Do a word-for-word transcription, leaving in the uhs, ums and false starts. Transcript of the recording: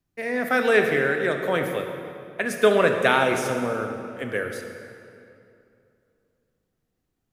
Eh, if I live here, you know, coin flip. I just don't wanna die somewhere embarrassing.